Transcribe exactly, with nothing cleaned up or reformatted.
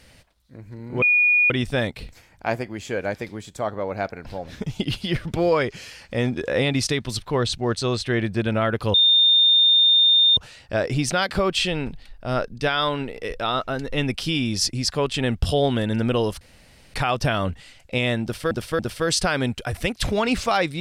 Mm-hmm. What, what do you think? I think we should. I think we should talk about what happened in Pullman. Your boy, and Andy Staples, of course, Sports Illustrated, did an article. Uh, he's not coaching uh, down uh, in the Keys. He's coaching in Pullman in the middle of Cowtown. And the, fir- the, fir- the first time in, I think, twenty-five years,